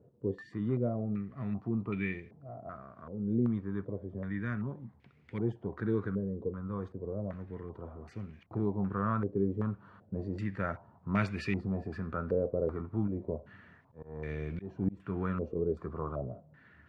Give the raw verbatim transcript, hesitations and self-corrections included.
pues se llega a un, a un punto de, a, a un límite de profesionalidad, ¿no? Por esto creo que me han encomendado este programa, no por otras razones. Creo que un programa de televisión necesita más de seis meses en pantalla para que el público eh, dé su visto bueno sobre este programa.